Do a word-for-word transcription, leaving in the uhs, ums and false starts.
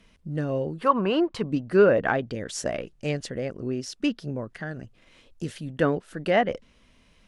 "No, you'll mean to be good, I dare say," answered Aunt Louise, speaking more kindly, "if you don't forget it."